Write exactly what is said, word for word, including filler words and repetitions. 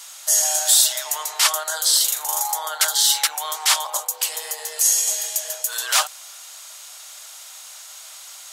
See one more, now see one more, now see one more, okay. But I